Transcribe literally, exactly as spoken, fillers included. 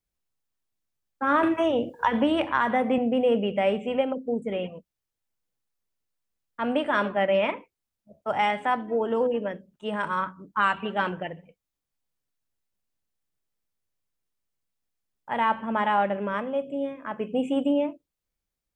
काम नहीं, अभी आधा दिन भी नहीं बीता, इसीलिए मैं पूछ रही हूँ। हम भी काम कर रहे हैं, तो ऐसा बोलो ही मत कि हाँ आ- आप ही काम करते। और आप हमारा ऑर्डर मान लेती हैं, आप इतनी सीधी हैं।